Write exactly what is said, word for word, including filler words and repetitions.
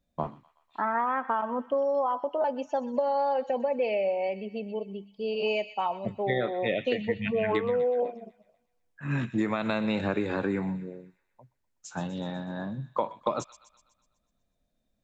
Ah, kamu tuh, aku tuh lagi sebel. Coba deh dihibur dikit. Kamu tuh Oke, oke, oke. sibuk Gimana, mulu. gimana? Gimana nih hari-harimu, sayang? Kok, kok